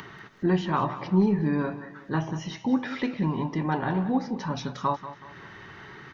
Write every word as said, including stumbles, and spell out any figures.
Löcher auf Kniehöhe lassen sich gut flicken, indem man eine Hosentasche drauf